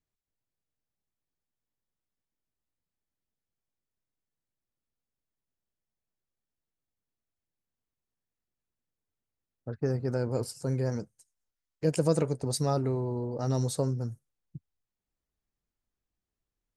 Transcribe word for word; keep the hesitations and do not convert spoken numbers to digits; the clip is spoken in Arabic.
كده كده يبقى سلطان جامد. جات لي فترة كنت بسمع له. أنا مصمم.